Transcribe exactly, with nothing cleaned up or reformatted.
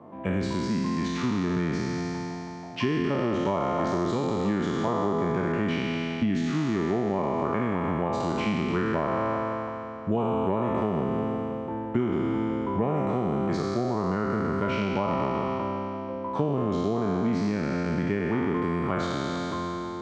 And succeed is truly amazing. Jay becomes five as a result of years of hard work and dedication. He is truly a role model for anyone who wants to achieve a great life. one. Ronnie Coleman. Billy. Ronnie Coleman is a former American professional bodybuilder. Coleman was born in Louisiana and began weightlifting in high school.